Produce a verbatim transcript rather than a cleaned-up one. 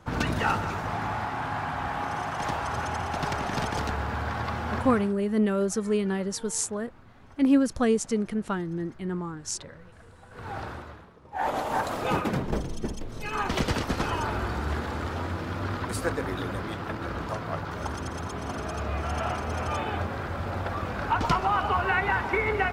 Accordingly, the nose of Leonidas was slit, and he was placed in confinement in a monastery.